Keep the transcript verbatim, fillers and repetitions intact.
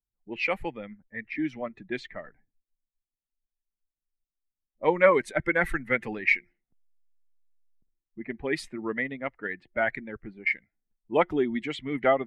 We'll shuffle them and choose one to discard. Oh no, it's epinephrine ventilation. We can place the remaining upgrades back in their position. Luckily, we just moved out of